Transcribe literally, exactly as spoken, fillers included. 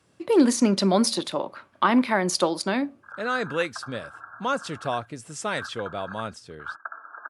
You've been listening to Monster Talk. I'm Karen Stolzno. And I'm Blake Smith. Monster Talk is the science show about monsters.